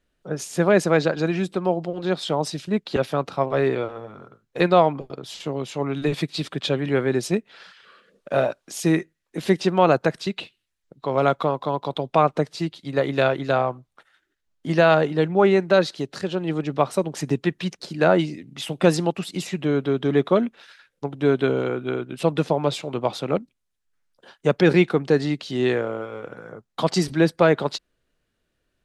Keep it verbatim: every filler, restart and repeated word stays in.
Ouais, c'est vrai, c'est vrai. J'a- J'allais justement rebondir sur Hansi Flick qui a fait un travail euh, énorme sur, sur le- l'effectif que Xavi lui avait laissé. Euh, c'est effectivement la tactique. Quand, voilà, quand, quand, quand on parle tactique, il a, il a, il a, il a, il a une moyenne d'âge qui est très jeune au niveau du Barça, donc c'est des pépites qu'il a. Ils, ils sont quasiment tous issus de, de, de l'école, donc de, de, de, de centre de formation de Barcelone. Il y a Pedri, comme tu as dit, qui est, euh, quand il se blesse pas et quand